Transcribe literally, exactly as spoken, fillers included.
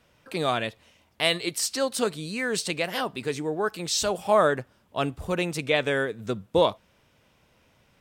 working on it. And it still took years to get out because you were working so hard on putting together the book.